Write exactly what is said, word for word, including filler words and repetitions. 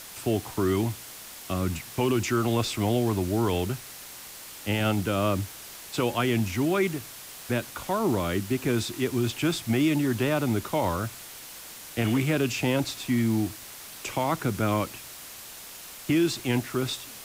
full crew, uh, photojournalists from all over the world. And uh, so I enjoyed that car ride because it was just me and your dad in the car, and we had a chance to talk about his interest